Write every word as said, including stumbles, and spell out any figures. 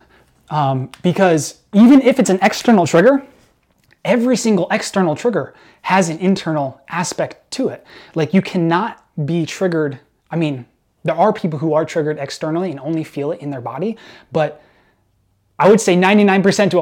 Um, because even if it's an external trigger, every single external trigger has an internal aspect to it. Like you cannot be triggered. I mean, there are people who are triggered externally and only feel it in their body, but I would say ninety-nine percent to